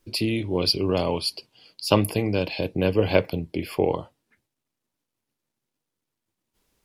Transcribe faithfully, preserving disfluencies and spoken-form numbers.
curiosity was aroused, something that had never happened before.